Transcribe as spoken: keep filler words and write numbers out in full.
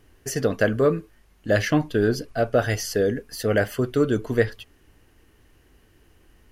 précédent album, la chanteuse apparaît seule sur la photo de couverture.